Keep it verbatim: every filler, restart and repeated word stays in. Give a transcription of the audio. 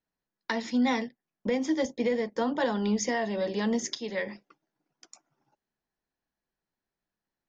Al final, Ben se despide de Tom para unirse a la rebelión Skitter.